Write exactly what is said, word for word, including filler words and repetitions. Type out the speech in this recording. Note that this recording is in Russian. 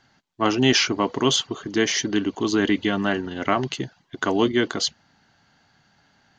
Важнейший вопрос, выходящий далеко за региональные рамки — экология космического